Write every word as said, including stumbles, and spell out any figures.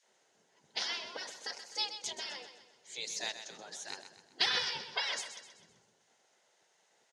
I must succeed tonight, she said to herself. I must!